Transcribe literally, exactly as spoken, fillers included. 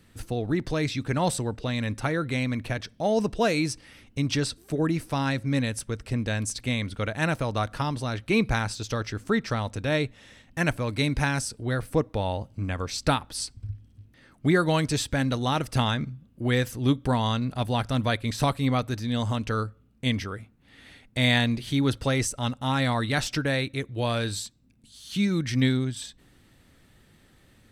With full replays, you can also replay an entire game and catch all the plays in just forty-five minutes with condensed games. Go to nfl.com slash Game Pass to start your free trial today. N F L Game Pass, where football never stops. We are going to spend a lot of time with Luke Braun of Locked On Vikings talking about the Danielle Hunter injury. And he was placed on I R yesterday. It was huge news.